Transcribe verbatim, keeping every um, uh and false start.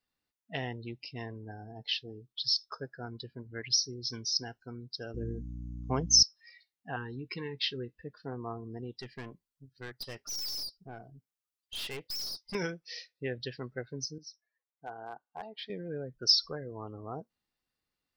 and you can uh, actually just click on different vertices and snap them to other points. Uh, you can actually pick from among many different vertex uh, shapes. You have different preferences. Uh, I actually really like the square one a lot.